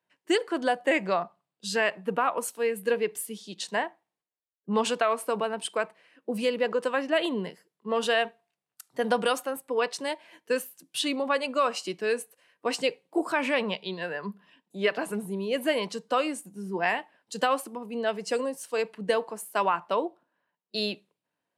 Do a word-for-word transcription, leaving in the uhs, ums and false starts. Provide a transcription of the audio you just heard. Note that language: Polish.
tylko dlatego, że dba o swoje zdrowie psychiczne, może ta osoba na przykład uwielbia gotować dla innych. Może ten dobrostan społeczny to jest przyjmowanie gości, to jest właśnie kucharzenie innym i razem z nimi jedzenie. Czy to jest złe? Czy ta osoba powinna wyciągnąć swoje pudełko z sałatą i